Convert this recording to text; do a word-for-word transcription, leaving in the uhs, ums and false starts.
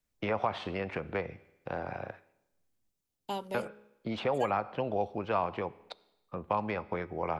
也要花时间准备。呃，啊，没。以前我拿中国护照就很方便回国了，